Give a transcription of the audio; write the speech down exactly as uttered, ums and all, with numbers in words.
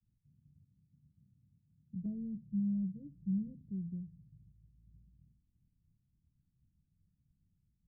Даешь молодежь на ютубе.